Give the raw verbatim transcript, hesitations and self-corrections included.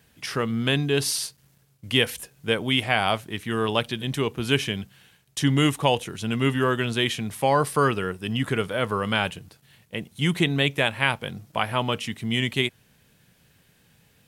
tremendous gift that we have if you're elected into a position to move cultures and to move your organization far further than you could have ever imagined. And you can make that happen by how much you communicate.